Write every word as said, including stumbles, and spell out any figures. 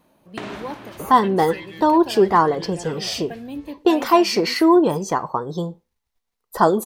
饭们都知道了这件事，便开始疏远小黄莺。从此